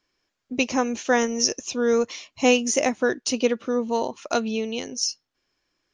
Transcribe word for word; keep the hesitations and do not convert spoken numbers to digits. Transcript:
become friends through Haig's effort to get approval of unions.